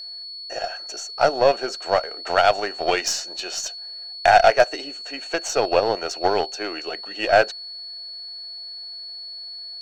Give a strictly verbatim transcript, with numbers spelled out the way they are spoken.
yeah, just I love his gra- gravelly voice and just I got the he he fits so well in this world too. He's like he adds